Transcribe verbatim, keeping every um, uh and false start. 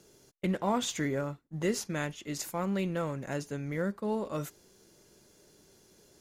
In Austria, this match is fondly known as the Miracle of